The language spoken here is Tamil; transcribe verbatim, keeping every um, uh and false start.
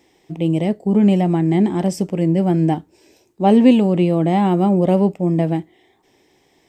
அப்படிங்கிற குறுநில மன்னன் அரசு புரிந்து வந்தான். வல்வில் ஓரியோட அவன் உறவு பூண்டவன்.